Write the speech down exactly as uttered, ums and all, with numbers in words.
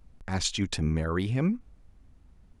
Asked you to marry him?